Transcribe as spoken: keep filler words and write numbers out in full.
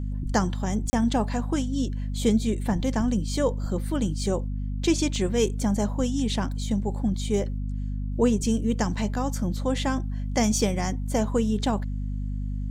党团将召开会议，选举反对党领袖和副领袖，这些职位将在会议上宣布空缺。我已经与党派高层磋商，但显然在会议召开